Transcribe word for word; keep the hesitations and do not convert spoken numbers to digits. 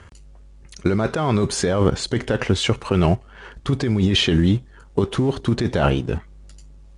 Le matin on observe, spectacle surprenant, tout est mouillé chez lui, autour tout est aride.